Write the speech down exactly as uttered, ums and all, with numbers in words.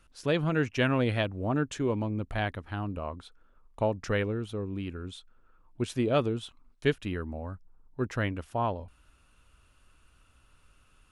Slave hunters generally had one or two among the pack of hound dogs, called trailers or leaders, which the others, fifty or more, were trained to follow.